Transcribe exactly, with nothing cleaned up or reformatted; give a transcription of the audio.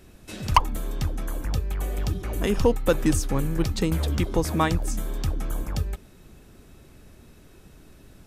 I hope that this one would change people's minds.